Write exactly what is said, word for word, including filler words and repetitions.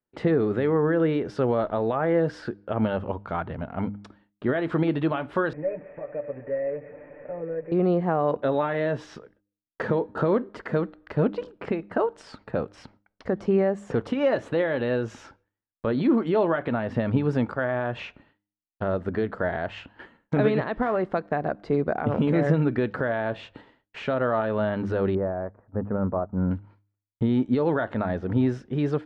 too. They were really so. Uh, Elias, I'm gonna. Oh god damn it! I'm. You ready for me to do my first fuck up of the day? Oh no! Do you need help? Elias, coat, coat, coat, coaty, coats, coats. Cotillas. Cotillas. There it is. But you, you'll recognize him. He was in Crash, uh, the Good Crash. I mean, I probably fucked that up too, but I don't he care. He was in the Good Crash, Shutter Island, Zodiac, Benjamin Button. He, you'll recognize him. He's he's a